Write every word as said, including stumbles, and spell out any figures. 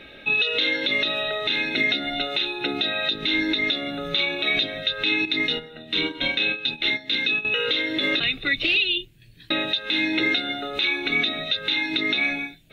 Time for tea.